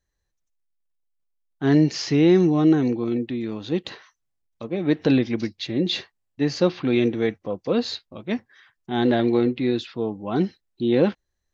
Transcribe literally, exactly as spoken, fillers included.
And same one I'm going to use it, okay, with a little bit change. This is a fluent weight purpose, okay, and I'm going to use for one here.